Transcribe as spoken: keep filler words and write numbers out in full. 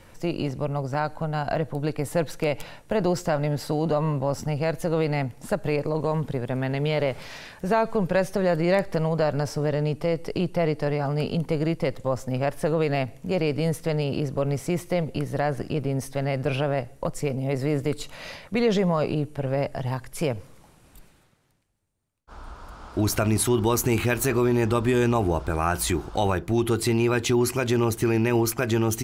izbornog zakona Republike Srpske pred Ustavnim sudom Bosne i Hercegovine sa prijedlogom privremene mjere. Zakon predstavlja direktan udar na suverenitet i teritorijalni integritet Bosne i Hercegovine, jer je jedinstveni izborni sistem izraz jedinstvene države, ocijenio je Zvizdić. Bilježimo i prve reakcije. Ustavni sud Bosne i Hercegovine dobio je novu apelaciju. Ovaj put ocjenjivaće usklađenost ili neusklađenost